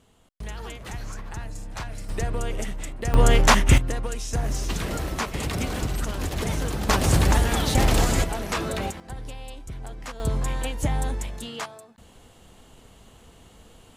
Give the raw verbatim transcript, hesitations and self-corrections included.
That boy, that boy, that boy sus. Okay, cool.